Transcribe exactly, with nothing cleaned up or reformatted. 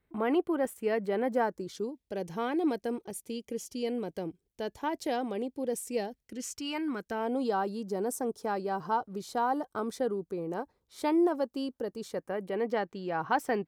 मणिपुरस्य जनजातिषु प्रधानमतम् अस्ति क्रिस्टियन् मतं, तथा च मणिपुरस्य क्रिस्टियन् मतानुयायि जनसङ्ख्यायाः विशाल अंशरूपेण षण्णवति प्रतिशत जनजातीयाः सन्ति।